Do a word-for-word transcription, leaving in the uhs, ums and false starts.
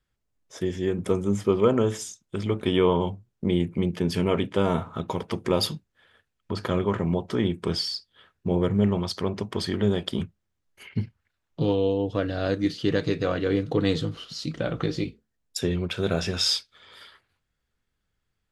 Sí, sí, entonces, pues bueno, es, es lo que yo, mi, mi intención ahorita a corto plazo, buscar algo remoto y pues moverme lo más pronto posible de aquí. Ojalá Dios quiera que te vaya bien con eso. Sí, claro que sí. Sí, muchas gracias.